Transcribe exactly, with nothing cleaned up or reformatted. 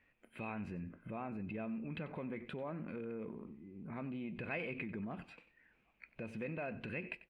Wahnsinn, Wahnsinn. Die haben unter Konvektoren, äh, haben die Dreiecke gemacht, dass wenn da Dreck